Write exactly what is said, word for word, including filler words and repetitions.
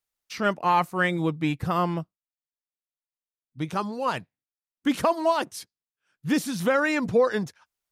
shrimp offering would become... Become what? Become what? This is very important.